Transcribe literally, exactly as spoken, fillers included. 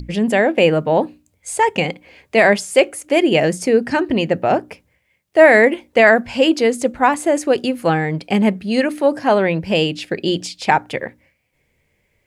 versions are available. Second, there are six videos to accompany the book. Third, there are pages to process what you've learned and a beautiful coloring page for each chapter.